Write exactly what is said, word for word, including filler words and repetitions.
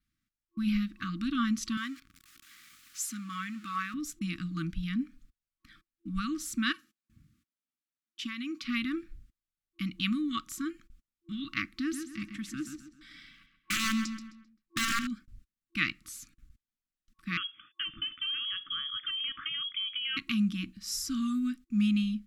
We have Albert Einstein, Simone Biles, the Olympian, Will Smith, Channing Tatum, and Emma Watson, all actors, actresses, and Bill Gates. Okay. And get so many